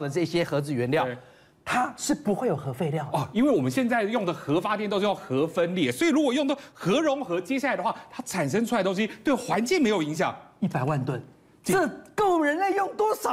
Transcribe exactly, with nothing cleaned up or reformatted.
的这些核子原料，它是不会有核废料哦，因为我们现在用的核发电都是用核分裂，所以如果用到核融合，接下来的话，它产生出来的东西对环境没有影响，一百万吨，这够人类用多少？